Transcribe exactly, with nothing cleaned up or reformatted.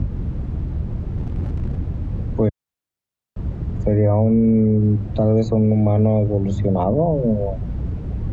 Pues sería un, tal vez un humano evolucionado o